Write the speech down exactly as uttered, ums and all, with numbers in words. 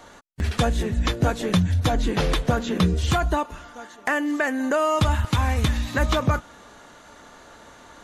Touch it, touch it, touch it, touch it. Shut up and bend over. I let your back.